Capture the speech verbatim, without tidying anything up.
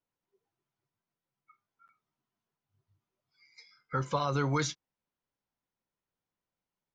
Her father whispered.